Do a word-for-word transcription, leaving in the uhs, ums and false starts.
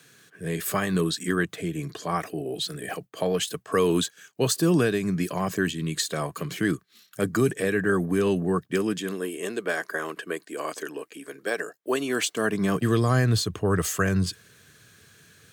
They find those irritating plot holes and they help polish the prose while still letting the author's unique style come through. A good editor will work diligently in the background to make the author look even better. When you're starting out, you rely on the support of friends